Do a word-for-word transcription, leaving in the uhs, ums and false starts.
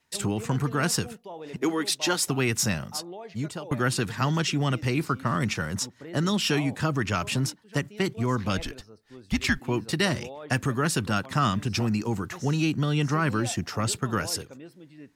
tool from Progressive. It works just the way it sounds. You tell Progressive how much you want to pay for car insurance, and they'll show you coverage options that fit your budget. Get your quote today at Progressive dot com to join the over twenty-eight million drivers who trust Progressive.